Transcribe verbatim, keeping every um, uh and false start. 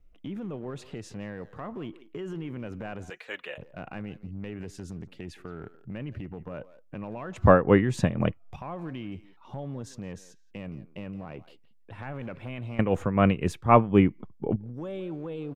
even the worst case scenario probably isn't even as bad as it could get. Uh, I mean, maybe this isn't the case for many people, but in a large part, what you're saying, like poverty, homelessness, and and like having to panhandle for money is probably way, way,